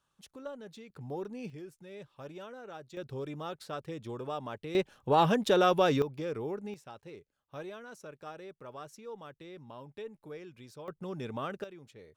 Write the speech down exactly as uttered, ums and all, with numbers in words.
પંચકુલા નજીક મોરની હિલ્સને હરિયાણા રાજ્ય ધોરીમાર્ગ સાથે જોડવા માટે વાહન ચલાવવા યોગ્ય રોડની સાથે હરિયાણા સરકારે પ્રવાસીઓ માટે માઉન્ટેન ક્વેઈલ રિસોર્ટનું નિર્માણ કર્યું છે.